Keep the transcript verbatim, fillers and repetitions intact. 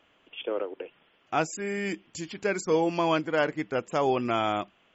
tichitaura kudai. Asi tichitarisawo mawandiro ari kuita tsaona